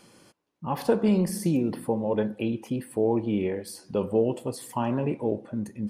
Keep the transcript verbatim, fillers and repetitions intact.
After being sealed for more than eighty-four years, the vault was finally opened in